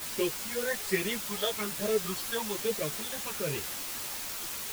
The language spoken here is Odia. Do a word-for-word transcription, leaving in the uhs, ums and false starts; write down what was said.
ଟୋକିଓରେ ଚେରି ଫୁଲ କାନ୍ଥର ଦୃଶ୍ୟ ମୋତେ ପ୍ରଫୁଲ୍ଲିତ କରେ।